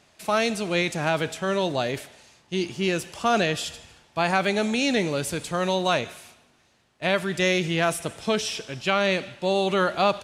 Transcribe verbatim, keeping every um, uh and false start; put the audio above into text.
finds a way to have eternal life, he, he is punished by having a meaningless eternal life. Every day he has to push a giant boulder up